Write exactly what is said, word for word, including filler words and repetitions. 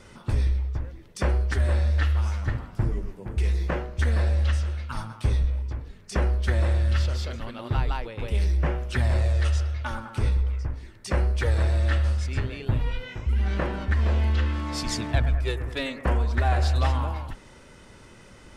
Every good thing always lasts long.